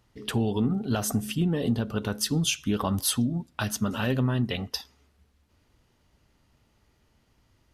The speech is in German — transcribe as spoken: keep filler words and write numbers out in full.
Sektoren lassen viel mehr Interpretationsspielraum zu, als man allgemein denkt.